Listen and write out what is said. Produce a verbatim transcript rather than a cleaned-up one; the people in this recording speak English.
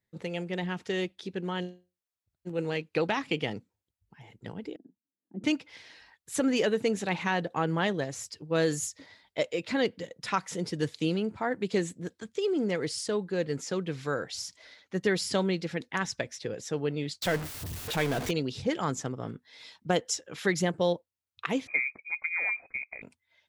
something I'm going to have to keep in mind when I go back again. I had no idea. I think some of the other things that I had on my list was, it, it kind of talks into the theming part, because the, the theming there is so good and so diverse that there's so many different aspects to it. So when you start talking about theming, we hit on some of them. But for example, I think